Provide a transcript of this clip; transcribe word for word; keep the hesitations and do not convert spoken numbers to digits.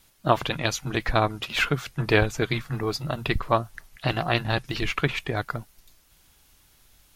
Auf den ersten Blick haben die Schriften der serifenlosen Antiqua eine einheitliche Strichstärke.